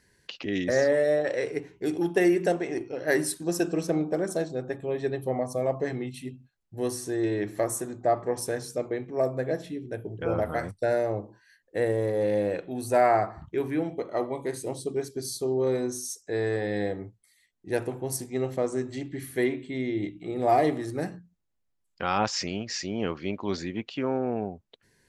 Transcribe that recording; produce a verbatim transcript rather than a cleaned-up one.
Que que é isso? É, é, é, o T I também, é isso que você trouxe é muito interessante, né? A tecnologia da informação, ela permite você facilitar processos também para o lado negativo, né? Como clonar Aham. cartão, é, usar... Eu vi um- alguma questão sobre as pessoas é, já estão conseguindo fazer deepfake em lives, né? Ah, sim, sim. Eu vi inclusive que um